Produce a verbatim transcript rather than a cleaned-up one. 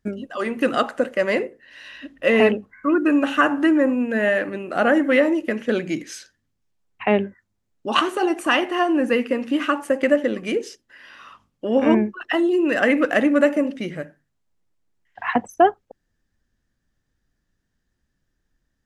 أكيد، او يمكن اكتر كمان. آه، حلو. المفروض ان حد من آه، من قرايبه يعني كان في الجيش. حلو. وحصلت ساعتها ان زي كان في حادثة كده في الجيش، وهو امم. قال لي ان قريبه قريبه ده كان فيها. حادثة.